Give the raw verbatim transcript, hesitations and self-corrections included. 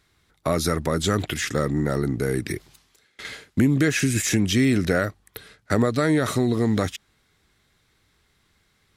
Azərbaycan türklərinin əlində idi. min beş yüz üçüncü ildə Həmədan yaxınlığındakı